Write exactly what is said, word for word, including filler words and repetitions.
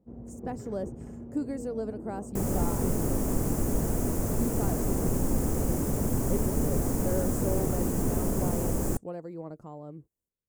specialist. Cougars are living across Utah. Utah. It's, it's, there are so many mountain lions, whatever you want to call them.